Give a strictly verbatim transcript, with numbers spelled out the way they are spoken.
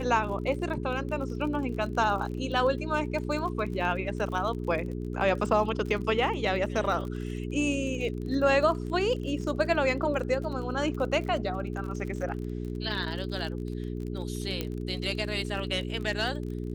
el lago. Ese restaurante a nosotros nos encantaba. Y la última vez que fuimos, pues ya había cerrado, pues había pasado mucho tiempo ya y ya había cerrado. Y luego fui y supe que lo habían convertido como en una discoteca, ya ahorita no sé qué será. Claro, claro. No sé, tendría que revisar porque en verdad